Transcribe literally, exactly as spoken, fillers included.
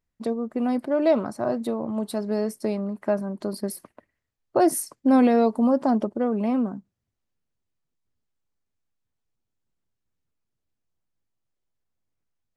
Yo creo que no hay problema, ¿sabes? Yo muchas veces estoy en mi casa, entonces, pues no le veo como tanto problema.